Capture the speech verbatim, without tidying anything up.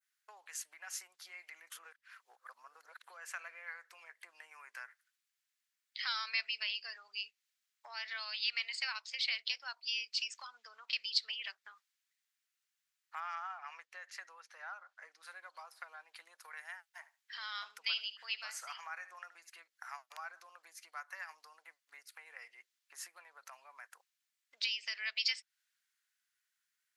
तो किस बिना सीन किए ही डिलीट हुए, मतलब को ऐसा लगेगा कि तुम एक्टिव नहीं हो इधर। हाँ मैं अभी वही करूँगी, और ये मैंने सिर्फ आपसे शेयर किया, तो आप ये चीज को हम दोनों के बीच में ही रखना। हाँ हाँ हम इतने अच्छे दोस्त हैं यार, एक दूसरे का बात फैलाने के लिए थोड़े हैं। हाँ तो नहीं नहीं कोई बात नहीं, हमारे दोनों बीच के हमारे दोनों बीच की बात है, हम दोनों के बीच में ही रहेगी, किसी को नहीं बताऊंगा मैं तो। जी जरूर। अभी जैसे